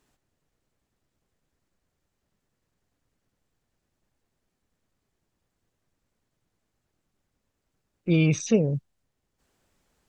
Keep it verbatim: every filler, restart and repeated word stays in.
Y sí,